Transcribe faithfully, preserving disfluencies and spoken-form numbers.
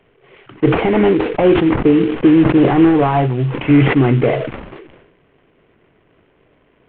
The tenement agency deems me unreliable due to my debt.